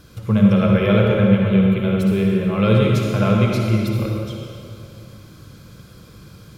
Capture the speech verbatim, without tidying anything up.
Ponent de la Reial Acadèmia Mallorquina d'Estudis Etnològics, Heràldics i Històrics.